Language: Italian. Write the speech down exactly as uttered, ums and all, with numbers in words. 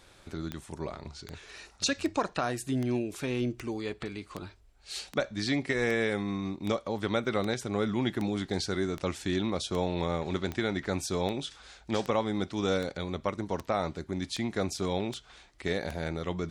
degli Furlan, sì. C'è che portais di new fe in più e pellicole? Beh, dicono che no, ovviamente la nostra non è l'unica musica inserita dal film, ma sono una ventina di canzoni, no, però vi metto una parte importante, quindi cinque canzoni che è una roba